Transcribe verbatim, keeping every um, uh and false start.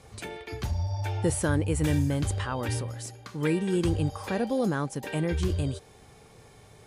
The sun is an immense power source, radiating incredible amounts of energy and heat.